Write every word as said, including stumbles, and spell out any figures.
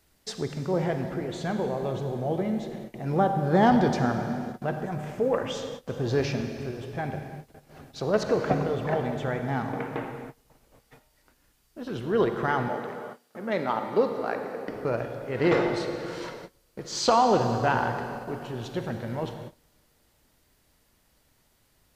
We can go ahead and pre-assemble all those little moldings and let them determine, let them force the position for this pendant. So let's go cut those moldings right now. This is really crown molding. It may not look like it, but it is. It's solid in the back, which is different than most